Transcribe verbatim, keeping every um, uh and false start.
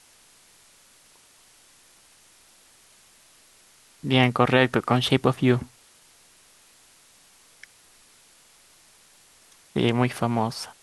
Bien, correcto, con Shape of You. Sí, muy famosa.